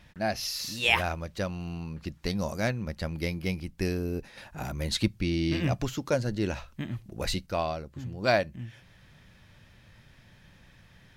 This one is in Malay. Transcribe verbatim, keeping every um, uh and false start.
Nas. Yeah. Lah, macam kita tengok kan, macam geng-geng kita uh, main skipping, mm-mm. apa sukan sajalah. Mm-mm. Basikal, apa mm. semua kan. Mm.